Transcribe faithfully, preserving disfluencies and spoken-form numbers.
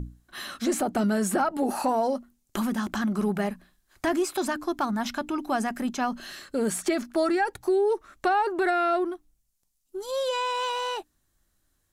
že sa tam zabuchol, povedal pán Gruber. Takisto zaklopal na škatulku a zakričal: Ste v poriadku, pán Brown? Nie!